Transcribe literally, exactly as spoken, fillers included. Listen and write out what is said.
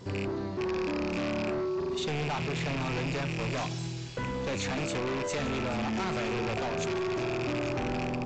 星云大师宣扬人间佛教，在全球建立了二百多个道场。